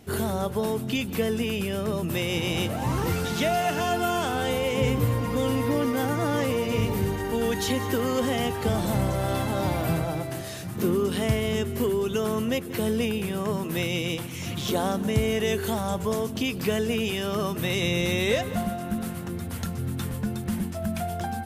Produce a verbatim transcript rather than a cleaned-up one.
ख्वाबों की गलियों में ये हवाएं गुनगुनाए, पूछे तू है कहाँ, तू है फूलों में कलियों में या मेरे ख्वाबों की गलियों में।